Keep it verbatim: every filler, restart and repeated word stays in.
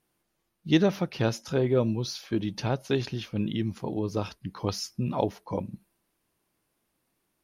Jeder Verkehrsträger muss für die tatsächlich von ihm verursachten Kosten aufkommen.